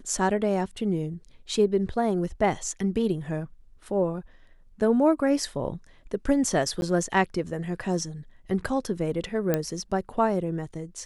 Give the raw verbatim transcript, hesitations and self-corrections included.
Saturday afternoon she had been playing with Bess and beating her, for, though more graceful, the princess was less active than her cousin, and cultivated her roses by quieter methods.